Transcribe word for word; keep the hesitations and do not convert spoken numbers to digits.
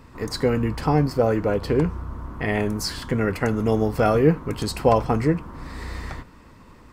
it's going to times value by two, and it's going to return the normal value, which is twelve hundred.